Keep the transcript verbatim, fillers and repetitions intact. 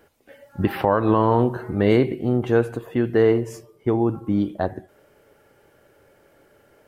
Before long, maybe in just a few days, he would be at the